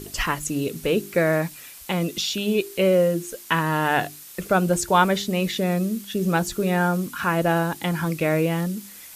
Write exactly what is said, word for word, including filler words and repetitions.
Tassie Baker, and she is uh, from the Squamish Nation. She's Musqueam, Haida, and Hungarian,